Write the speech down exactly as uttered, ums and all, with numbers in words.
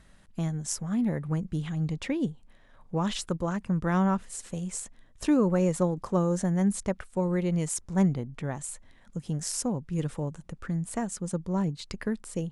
And the swineherd went behind a tree, washed the black and brown off his face, threw away his old clothes, and then stepped forward in his splendid dress, looking so beautiful that the princess was obliged to curtsy.